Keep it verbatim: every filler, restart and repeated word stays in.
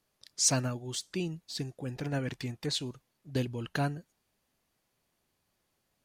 San Agustín se encuentra en la vertiente sur del volcán.